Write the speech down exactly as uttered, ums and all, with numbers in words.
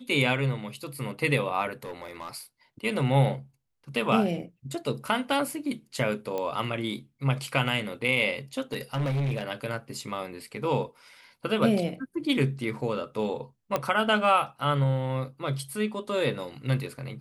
てやるのも一つの手ではあると思います。っていうのも、例えば、ええ、ちょっと簡単すぎちゃうとあんまり、まあ、効かないので、ちょっとあんまり意味がなくなってしまうんですけど、例えば、きつええ、すぎるっていう方だと、まあ、体が、あのーまあ、きついことへの、なんていうんですかね、